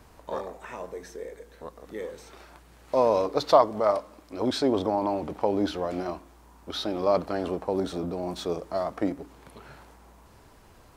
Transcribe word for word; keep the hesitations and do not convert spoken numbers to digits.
on uh, how they said it. Uh, yes. Uh, let's talk about, you know, we see what's going on with the police right now. We've seen a lot of things what police are doing to our people.